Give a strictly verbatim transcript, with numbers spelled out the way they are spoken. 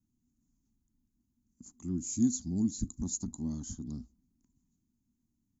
включить мультик простоквашино